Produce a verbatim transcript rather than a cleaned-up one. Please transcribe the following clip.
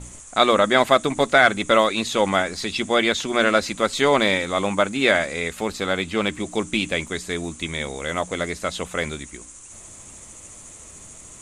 Allora, abbiamo fatto un po' tardi, però insomma, se ci puoi riassumere la situazione, la Lombardia è forse la regione più colpita in queste ultime ore, no? Quella che sta soffrendo di più.